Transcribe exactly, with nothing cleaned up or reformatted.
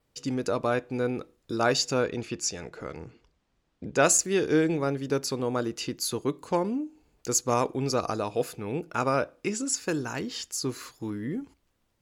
die Mitarbeitenden leichter infizieren können. Dass wir irgendwann wieder zur Normalität zurückkommen, das war unser aller Hoffnung, aber ist es vielleicht zu früh?